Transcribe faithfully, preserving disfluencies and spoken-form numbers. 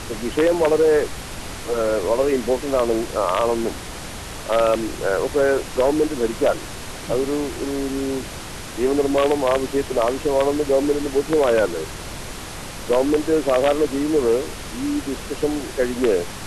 വിഷയം വളരെ വളരെ ഇമ്പോർട്ടൻ്റ് ആണ് ആണെന്നും ഒക്കെ ഗവൺമെൻറ് ധരിച്ചാൽ അതൊരു ഒരു നിയമനിർമ്മാണം ആ വിഷയത്തിൽ ആവശ്യമാണെന്ന് ഗവൺമെൻറ്റിന് ബോധ്യമായാൽ ഗവൺമെൻറ് സാധാരണ ചെയ്യുന്നത് ഈ ഡിസ്കഷൻ കഴിഞ്ഞ്